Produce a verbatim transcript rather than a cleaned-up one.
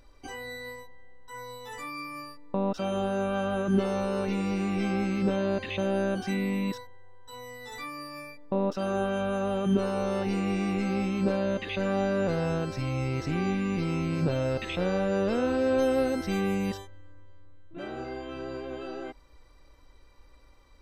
Osanai Machantis. Osanai Machantis. Machantis.